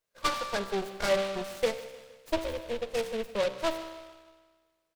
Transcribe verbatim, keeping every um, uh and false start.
Consequences are to shift, such as implications for